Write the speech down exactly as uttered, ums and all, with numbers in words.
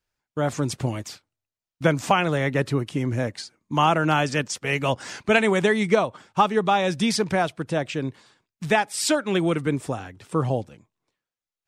reference points. Then finally I get to Akeem Hicks. Modernize it, Spiegel. But anyway, there you go. Javier Baez, decent pass protection. That certainly would have been flagged for holding.